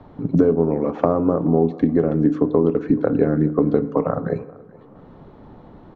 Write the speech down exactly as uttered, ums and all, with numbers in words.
Devono la fama molti grandi fotografi italiani contemporanei.